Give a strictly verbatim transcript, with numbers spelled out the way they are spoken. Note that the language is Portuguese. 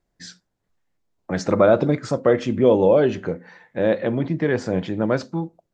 Mas trabalhar também com essa parte biológica é, é muito interessante, ainda mais por,